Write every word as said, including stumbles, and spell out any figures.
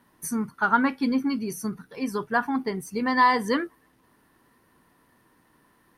Senṭqeɣ am wakken i ten-id-yessenṭeq Izup Lafontaine Sliman Ɛazem.